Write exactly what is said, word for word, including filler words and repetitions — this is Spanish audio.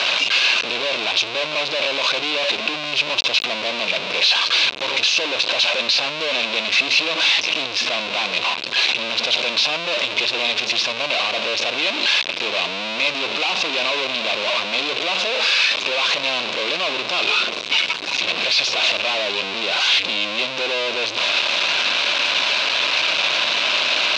de ver las bombas de relojería que tú mismo estás planteando en la empresa, porque solo estás pensando en el beneficio instantáneo y no estás pensando en que ese beneficio instantáneo ahora puede estar bien, pero a medio plazo, ya no hablo ni largo, a medio plazo te va a generar un problema brutal. La empresa está cerrada hoy en día y viéndolo desde